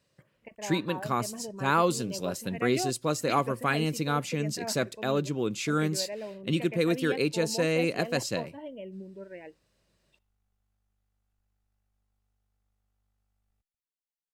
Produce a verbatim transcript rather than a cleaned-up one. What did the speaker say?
Treatment costs thousands less than braces, plus they offer financing options, accept eligible insurance, and you could pay with your H S A, F S A.